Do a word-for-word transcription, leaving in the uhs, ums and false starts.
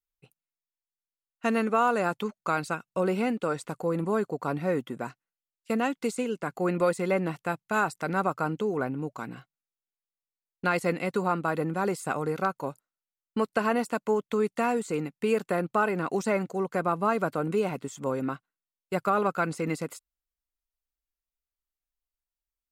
Hänen vaalea tukkansa oli hentoista kuin voikukan höytyvä ja näytti siltä, kuin voisi lennähtää päästä navakan tuulen mukana. Naisen etuhampaiden välissä oli rako, mutta hänestä puuttui täysin piirteen parina usein kulkeva vaivaton viehätysvoima ja kalvakansiniset